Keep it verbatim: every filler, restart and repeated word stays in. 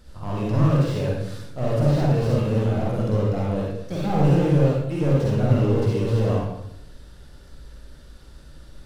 好，你同样的钱，呃，在下跌的时候你会买到更多的单位。那我就一个一个简单的逻辑就是哦。